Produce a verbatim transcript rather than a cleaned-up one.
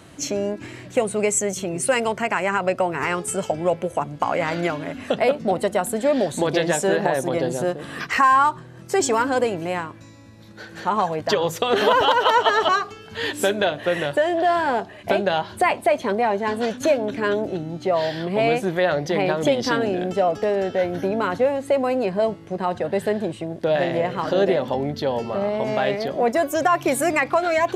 亲用出个事情，虽然讲泰卡亚还会讲啊，要吃红肉不环保也很用哎，哎，某家家私就是某时间吃，某时间吃。好，最喜欢喝的饮料，好好回答。酒酸。真的，真的，真的，真的。再再强调一下，是健康饮酒。我们是非常健康、健康饮酒。对对对，你迪嘛，就是C M你喝葡萄酒对身体循环也好，喝点红酒嘛，红白酒。我就知道，其实俺空中要